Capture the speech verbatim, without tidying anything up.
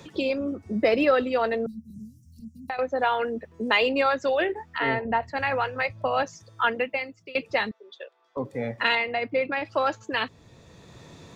Came very early on in my career. I was around nine years old, and oh. that's when I won my first under ten state championship. Okay. And I played my first national